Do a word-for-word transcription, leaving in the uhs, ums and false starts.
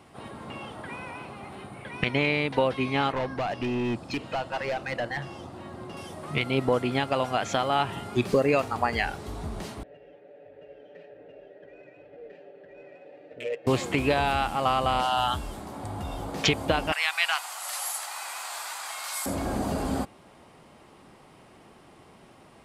Ini bodinya rombak di Cipta Karya Medan ya. Ini bodinya kalau nggak salah Hyperion namanya. Bus tiga ala-ala Cipta Karya Medan.